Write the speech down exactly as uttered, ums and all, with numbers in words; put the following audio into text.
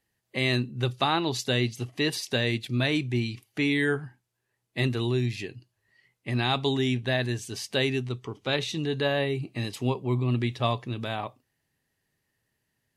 And the final stage, the fifth stage, may be fear and delusion. And I believe that is the state of the profession today, and it's what we're going to be talking about